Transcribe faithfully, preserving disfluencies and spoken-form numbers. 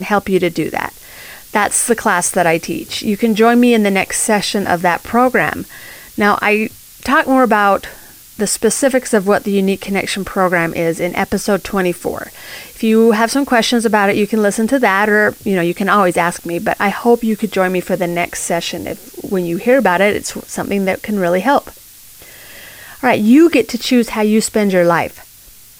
help you to do that. That's the class that I teach. You can join me in the next session of that program. Now, I talk more about the specifics of what the Unique Connection program is in episode twenty-four. If you have some questions about it, you can listen to that, or, you know, you can always ask me, but I hope you could join me for the next session. If when you hear about it, it's something that can really help. All right, you get to choose how you spend your life.